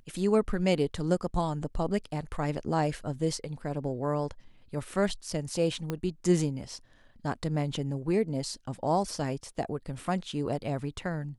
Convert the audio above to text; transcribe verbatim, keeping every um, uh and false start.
If you were permitted to look upon the public and private life of this incredible world, your first sensation would be dizziness, not to mention the weirdness of all sights that would confront you at every turn.